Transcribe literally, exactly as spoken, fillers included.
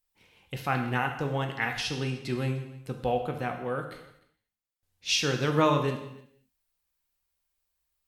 if I'm not the one actually doing the bulk of that work, sure, they're relevant